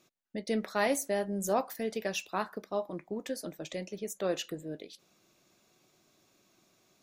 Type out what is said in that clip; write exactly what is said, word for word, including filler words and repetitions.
Mit dem Preis werden sorgfältiger Sprachgebrauch und gutes und verständliches Deutsch gewürdigt.